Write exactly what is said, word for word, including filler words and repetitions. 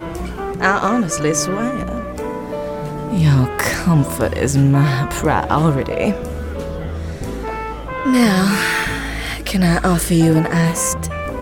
I honestly swear, your comfort is my priority. Now, can I offer you an iced